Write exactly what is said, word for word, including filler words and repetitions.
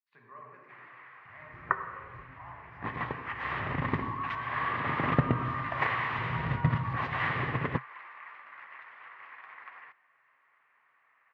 and grow with you.